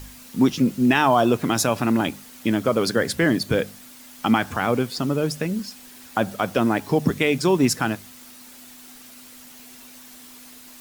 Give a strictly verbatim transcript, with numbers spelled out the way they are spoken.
which now I look at myself and I'm like, you know, God, that was a great experience, but am I proud of some of those things? I've I've done like corporate gigs, all these kind of